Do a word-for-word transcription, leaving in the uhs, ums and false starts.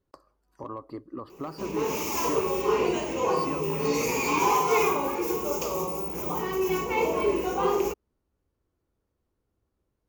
por lo que los plazos de ejecución